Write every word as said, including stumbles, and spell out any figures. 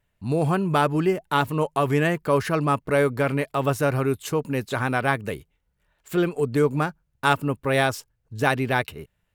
मोहन बाबुले आफ्नो अभिनय कौशलमा प्रयोग गर्ने अवसरहरू छोप्ने चाहना राख्दै फिल्म उद्योगमा आफ्नो प्रयास जारी राखे।